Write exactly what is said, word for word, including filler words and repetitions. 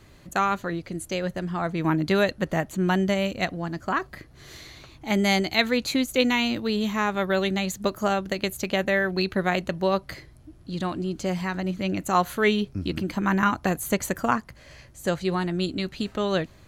It's off, or you can stay with them however you want to do it, but that's Monday at one o'clock. And then every Tuesday night, we have a really nice book club that gets together. We provide the book. You don't need to have anything. It's all free. Mm-hmm. You can come on out. That's six o'clock. So if you want to meet new people or